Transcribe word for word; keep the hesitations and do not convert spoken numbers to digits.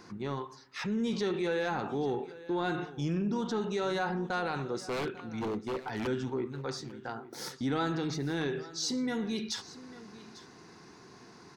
합리적이어야 하고 또한 인도적이어야 한다라는 것을 우리에게 알려주고 있는 것입니다. 이러한 정신을 신명기